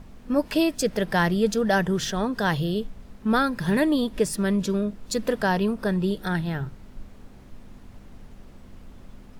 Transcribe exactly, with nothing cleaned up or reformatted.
मूंखे चित्रकारीअ जो ॾाढो शौक़ु आहे। मां घणनि ई क़िस्मनि जूं चित्रकारियूं कंदी आहियां।